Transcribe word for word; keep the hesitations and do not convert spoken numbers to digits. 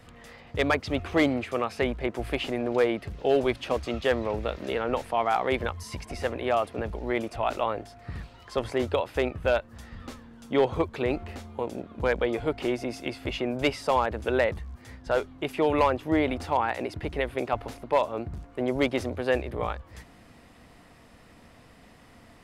It makes me cringe when I see people fishing in the weed or with chods in general that, you know, not far out or even up to sixty, seventy yards when they've got really tight lines. Because obviously you've got to think that your hook link, or where, where your hook is, is, is fishing this side of the lead. So if your line's really tight and it's picking everything up off the bottom, then your rig isn't presented right.